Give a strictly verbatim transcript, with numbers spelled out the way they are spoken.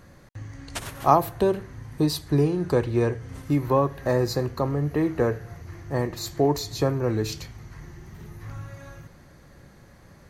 After his playing career, he worked as a commentator and sports journalist.